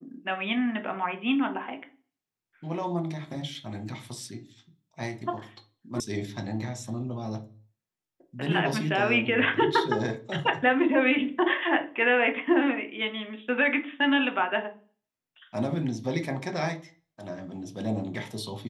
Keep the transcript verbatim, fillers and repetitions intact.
ناويين نبقى معيدين والّا حاجة؟ ولو ما نجحناش هننجح في الصيف عادي صح. برضه، بس الصيف هننجح السنة اللي بعدها. الدنيا لأ مش بسيطة أوي يعني كده. ما تقولش لأ مش أوي كده بقت يعني مش لدرجة السنة اللي بعدها. أنا بالنسبة لي كان كده عادي، أنا بالنسبة لي أنا نجحت صافي